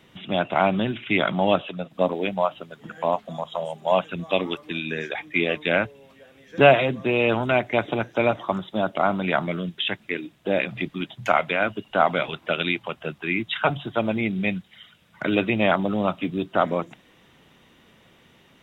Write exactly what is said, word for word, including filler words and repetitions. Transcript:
سمعت عامل في مواسم الذروة، مواسم النفاق ومواسم ذروة الاحتياجات، زائد هناك ثلاثة آلاف وخمسمائة عامل يعملون بشكل دائم في بيوت التعبئة بالتعبئة والتغليف والتدريج. خمسة وثمانين من الذين يعملون في بيوت التعبئة